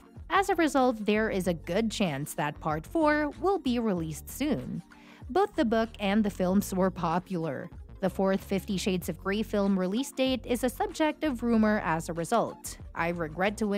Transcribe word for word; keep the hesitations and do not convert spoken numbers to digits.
As a result, there is a good chance that Part four will be released soon. Both the book and the films were popular. The fourth Fifty Shades of Grey film release date is a subject of rumor as a result. I regret to